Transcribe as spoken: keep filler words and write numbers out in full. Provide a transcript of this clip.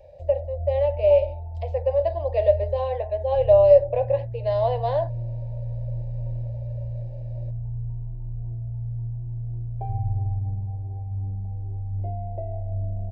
ser sincera que exactamente como que lo he pensado, lo he pensado y lo he procrastinado además.